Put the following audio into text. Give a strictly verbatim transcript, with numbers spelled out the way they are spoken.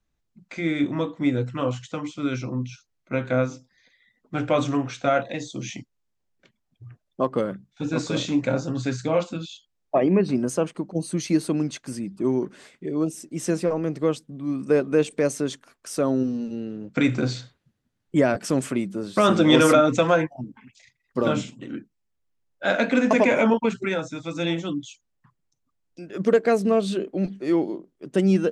que uma comida que nós gostamos de fazer juntos, por acaso, mas podes não gostar, é sushi. Ok, Fazer ok. sushi em casa, não sei se gostas. Pá, imagina, sabes que eu com sushi eu sou muito esquisito. Eu, eu ess- essencialmente gosto do- da- das peças que, que são, Fritas. yeah, que são fritas, Pronto, a sim. minha Ou assim, namorada também. Nós, pronto. a- acredita Opa, que é uma boa experiência de fazerem juntos. por acaso nós, um, eu tenho ide-